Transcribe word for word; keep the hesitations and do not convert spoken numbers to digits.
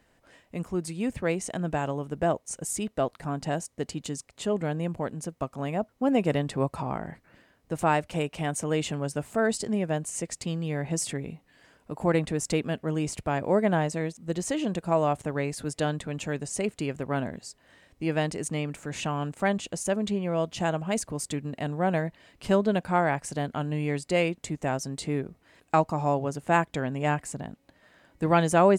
Includes a youth race and the Battle of the Belts, a seatbelt contest that teaches children the importance of buckling up when they get into a car. The five K cancellation was the first in the event's sixteen-year history. According to a statement released by organizers, the decision to call off the race was done to ensure the safety of the runners. The event is named for Sean French, a seventeen-year-old Chatham High School student and runner killed in a car accident on New Year's Day, two thousand two. Alcohol was a factor in the accident. The run is always